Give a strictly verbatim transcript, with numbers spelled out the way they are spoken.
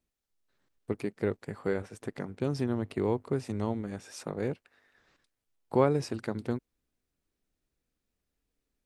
porque creo que juegas este campeón, si no me equivoco, y si no me haces saber cuál es el campeón.